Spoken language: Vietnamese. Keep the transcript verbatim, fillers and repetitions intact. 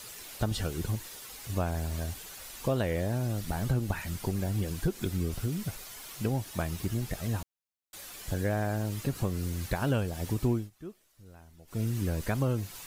tâm sự thôi. Và có lẽ bản thân bạn cũng đã nhận thức được nhiều thứ rồi, đúng không? Bạn chỉ muốn trải lòng. Thành ra cái phần trả lời lại của tôi trước là một cái lời cảm ơn